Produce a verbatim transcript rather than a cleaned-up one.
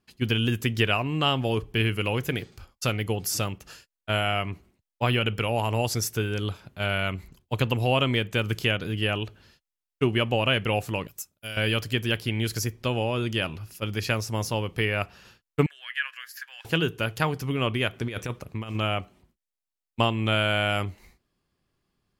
gjorde det lite grann när han var uppe i huvudlaget i N I P. Sen i Godsent. Uh, och han gör det bra. Han har sin stil. Uh, och att de har en mer dedikerad I G L tror jag bara är bra för laget. Uh, jag tycker inte Jakinho ska sitta och vara I G L. För det känns som hans A V P förmågan har dragits tillbaka lite. Kanske inte på grund av det, det vet jag inte. Men uh, man... Uh,